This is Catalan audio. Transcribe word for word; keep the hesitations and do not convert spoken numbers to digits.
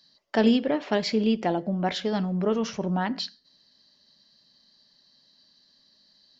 Calibre facilita la conversió de nombrosos formats.